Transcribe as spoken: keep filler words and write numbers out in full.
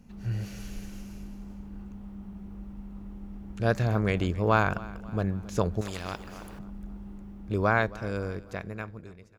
แล้วเธอทำไงดีเพราะว่ามันส่งพรุ่งนี้แล้วอะหรือว่าเธอจะแนะนำคนอื่น